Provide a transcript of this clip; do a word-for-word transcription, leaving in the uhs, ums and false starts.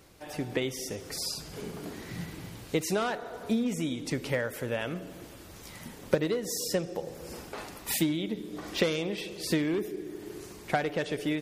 to basics. It's not easy to care for them, but it is simple. Feed, change, soothe, try to catch a few